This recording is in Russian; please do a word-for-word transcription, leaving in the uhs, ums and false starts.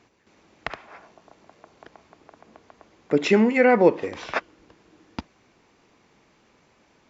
почему не работаешь